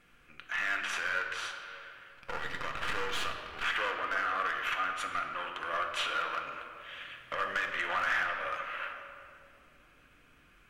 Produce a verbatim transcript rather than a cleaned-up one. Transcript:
handsets, or you're going to throw some, throw one out, or you find some at an old garage sale, and, or maybe you want to have a